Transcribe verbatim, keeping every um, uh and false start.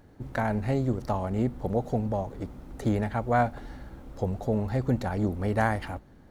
การให้อยู่ต่อนี้ผมก็คงบอกอีกทีนะครับว่าผมคงให้คุณจ๋าอยู่ไม่ได้ครับ